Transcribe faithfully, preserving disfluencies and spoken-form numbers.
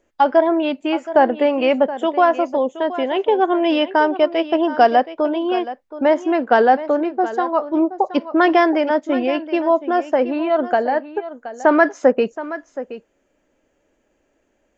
अगर हम ये चीज कर देंगे, बच्चों को ऐसा सोचना चाहिए ना कि अगर हमने ये काम किया तो ये कहीं गलत तो नहीं है, मैं इसमें गलत तो नहीं फंस जाऊंगा। उनको इतना ज्ञान देना चाहिए कि वो अपना सही और गलत समझ सके।